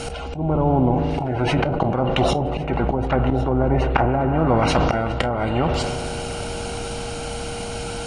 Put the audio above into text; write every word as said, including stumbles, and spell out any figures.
Número uno, necesitas comprar tu hosting que te cuesta diez dólares al año, lo vas a pagar cada año.